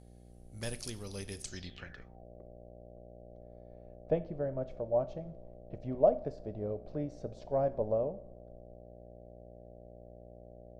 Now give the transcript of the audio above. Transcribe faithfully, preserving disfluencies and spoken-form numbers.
medically related three D printing. Thank you very much for watching. If you like this video, please subscribe below.